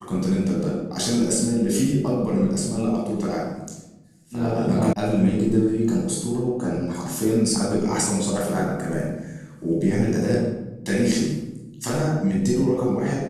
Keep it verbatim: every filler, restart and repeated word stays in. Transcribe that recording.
الكونتيننتال ده عشان الاسماء اللي فيه اكبر من الاسماء اللي على طول العالم. قبل ما يجي دبليو دبليو كان اسطوره، وكان حرفيا ساعات بيبقى احسن مصارع في العالم كمان، وبيعمل اداء تاريخي. فانا مديله رقم واحد